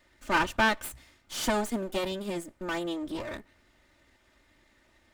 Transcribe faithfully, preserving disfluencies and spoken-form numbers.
flashbacks shows him getting his mining gear.